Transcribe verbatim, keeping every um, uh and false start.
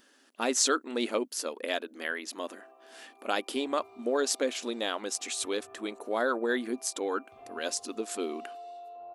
"I certainly hope so," added Mary's mother. "But I came up more especially now, Mister Swift, to inquire where you had stored the rest of the food."